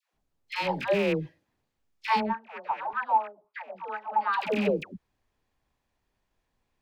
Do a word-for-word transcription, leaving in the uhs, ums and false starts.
แพง เออ แพงอยู่ แต่ว่าถ้าเราแต่งตัวธรรมดา เป็นเด็ก